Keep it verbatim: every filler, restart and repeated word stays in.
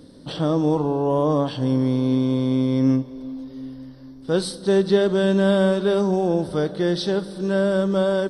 أرحم الراحمين فاستجبنا له فكشفنا ما